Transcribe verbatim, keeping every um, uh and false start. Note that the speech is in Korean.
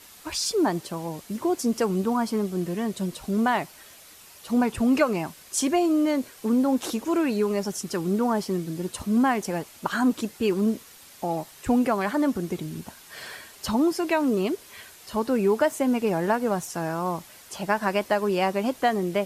훨씬 많죠. 이거 진짜 운동하시는 분들은 전 정말 정말 존경해요. 집에 있는 운동 기구를 이용해서 진짜 운동하시는 분들은 정말 제가 마음 깊이 운, 어, 존경을 하는 분들입니다. 정수경님, 저도 요가쌤에게 연락이 왔어요. 제가 가겠다고 예약을 했다는데